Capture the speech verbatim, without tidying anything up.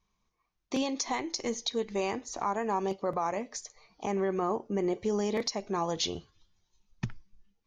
The intent is to advance autonomic robotics and remote manipulator technology.